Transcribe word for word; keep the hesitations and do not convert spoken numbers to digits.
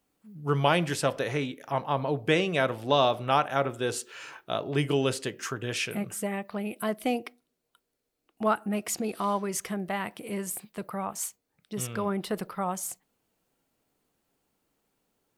remind yourself that, hey, I'm, I'm obeying out of love, not out of this uh, legalistic tradition. Exactly. I think what makes me always come back is the cross, just mm. going to the cross.